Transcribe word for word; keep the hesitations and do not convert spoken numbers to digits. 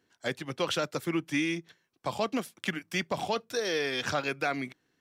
הייתי בטוח שאת אפילו תהי פחות, כאילו, תהי פחות חרדה